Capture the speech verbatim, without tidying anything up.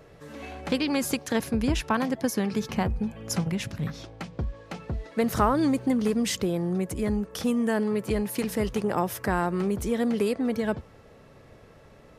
Regelmäßig treffen wir spannende Persönlichkeiten zum Gespräch. Wenn Frauen mitten im Leben stehen, mit ihren Kindern, mit ihren vielfältigen Aufgaben, mit ihrem Leben, mit ihrer